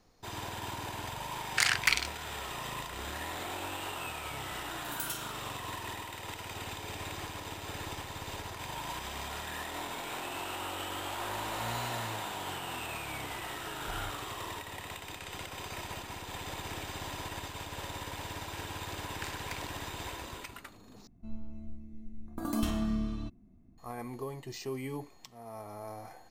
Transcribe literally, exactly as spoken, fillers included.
I'm going to show you uh,